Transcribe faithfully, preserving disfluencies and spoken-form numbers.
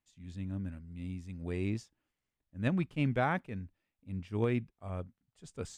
using them in amazing ways. And then we came back and enjoyed uh, just a